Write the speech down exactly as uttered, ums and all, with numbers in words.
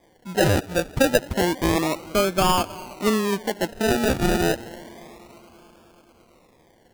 the, the pivot point on it so that when you set the pivot limit,